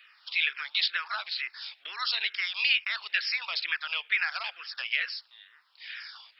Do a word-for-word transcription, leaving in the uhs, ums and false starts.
Στη ηλεκτρονική συνταγογράφηση μπορούσαν και οι μη έχοντες σύμβαση με τον ΕΟΠΗ να γράφουν συνταγές. Mm.